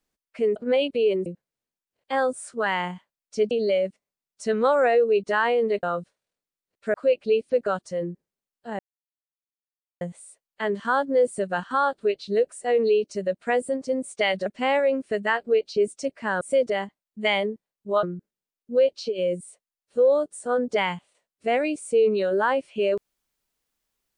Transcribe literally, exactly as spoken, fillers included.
can, maybe and elsewhere. Today live, tomorrow we die and of, quickly forgotten. Earth, and hardness of a heart which looks only to the present instead of preparing for that which is to come. Consider, then, one, which is thoughts on death. Very soon your life here